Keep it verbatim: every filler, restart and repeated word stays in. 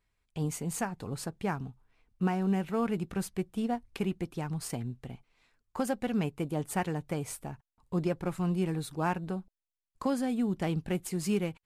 È insensato, lo sappiamo, ma è un errore di prospettiva che ripetiamo sempre. Cosa permette di alzare la testa o di approfondire lo sguardo? Cosa aiuta a impreziosire